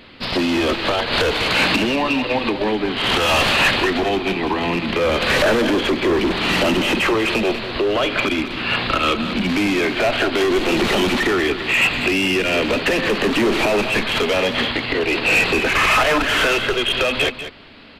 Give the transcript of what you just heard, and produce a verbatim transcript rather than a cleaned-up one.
The uh, fact that more and more the world is uh, revolving around uh, energy security, and the situation will likely uh, be exacerbated in the coming period. The uh, I think that the geopolitics of energy security is a highly sensitive subject.